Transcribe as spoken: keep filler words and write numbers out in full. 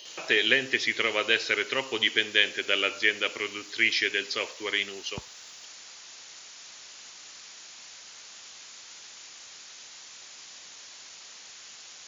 l'ente si trova ad essere troppo dipendente dall'azienda produttrice del software in uso.